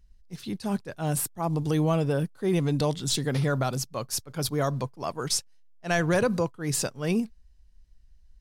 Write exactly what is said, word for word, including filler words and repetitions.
If you talk to us, probably one of the creative indulgences you're going to hear about is books, because we are book lovers. And I read a book recently